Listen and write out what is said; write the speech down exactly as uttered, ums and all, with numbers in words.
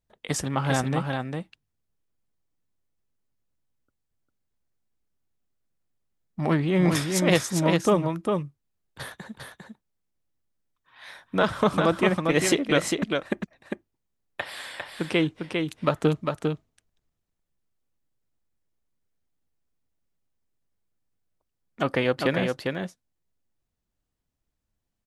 es el más es el grande. más grande. Muy bien, Muy bien, es un es un montón. montón. No, No, no tienes que no tienes que decirlo. decirlo. Ok, Ok, vas tú. vas tú. Ok, Ok, opciones. opciones.